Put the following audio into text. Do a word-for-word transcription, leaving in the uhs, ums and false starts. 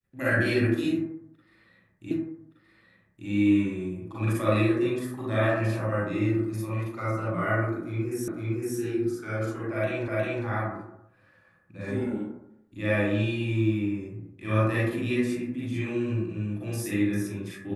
barbeiro aqui e, como eu falei, eu tenho dificuldade de achar barbeiro, principalmente por causa da barba, que eu tenho receio, tenho receio dos caras cortarem, cortarem rabo, né? Sim. E aí eu até queria te pedir um, um conselho, assim, tipo,